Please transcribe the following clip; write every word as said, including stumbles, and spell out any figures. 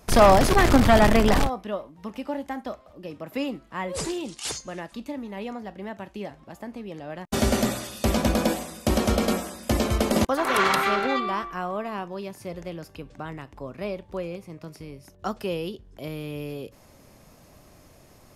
Eso, eso va contra la regla. No, pero ¿por qué corre tanto? Ok, por fin, al fin. Bueno, aquí terminaríamos la primera partida. Bastante bien, la verdad. Pues ok, la segunda, ahora voy a ser de los que van a correr, pues, entonces... Ok, eh...